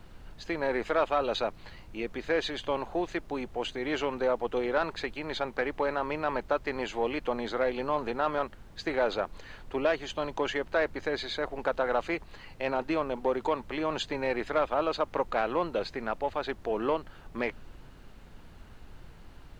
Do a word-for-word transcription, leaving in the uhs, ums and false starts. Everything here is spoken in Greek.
Στην Ερυθρά Θάλασσα, οι επιθέσεις των Χούθι που υποστηρίζονται από το Ιράν ξεκίνησαν περίπου ένα μήνα μετά την εισβολή των Ισραηλινών δυνάμεων στη Γάζα. Τουλάχιστον είκοσι επτά επιθέσεις έχουν καταγραφεί εναντίον εμπορικών πλοίων στην Ερυθρά Θάλασσα, προκαλώντας την απόφαση πολλών με